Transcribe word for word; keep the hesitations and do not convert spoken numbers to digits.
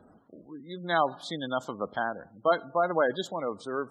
you've now seen enough of a pattern. But by the way, I just want to observe